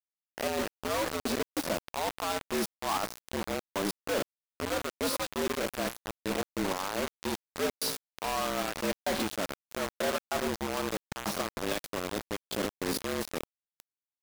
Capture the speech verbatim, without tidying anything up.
And notice that all five of these plots contain one strip. Remember, this is really the effect of the only line. These strips are, uh, they affect each other. So whatever happens in one, they pass on to the next one, and they make each other do the same thing.